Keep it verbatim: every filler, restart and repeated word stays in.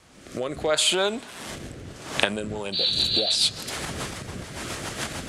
One question, and then we'll end it. Yes?